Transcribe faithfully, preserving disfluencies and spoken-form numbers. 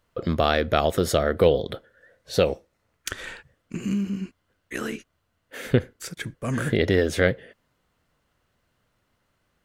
by Balthasar Gold. So, mm, really, such a bummer. It is, right?